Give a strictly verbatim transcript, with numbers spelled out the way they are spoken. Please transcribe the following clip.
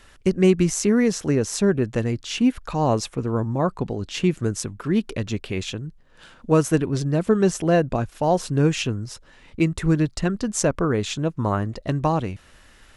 It may be seriously asserted that a chief cause for the remarkable achievements of Greek education was that it was never misled by false notions into an attempted separation of mind and body.